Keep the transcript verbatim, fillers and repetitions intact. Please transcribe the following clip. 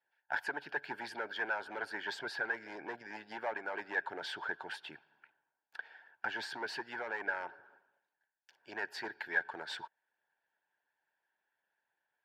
A chceme ti taky vyznať, že nás mrzí, že sme sa niekdy, niekdy dívali na lidi ako na suché kosti. A že sme sa dívali na iné cirkvi ako na suché.